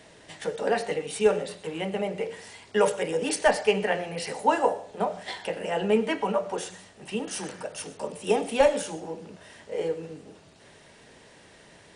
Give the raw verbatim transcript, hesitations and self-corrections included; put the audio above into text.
sobre todo las televisiones, evidentemente, los periodistas que entran en ese juego, ¿no? Que realmente, bueno, pues, en fin, su, su conciencia y su... Eh,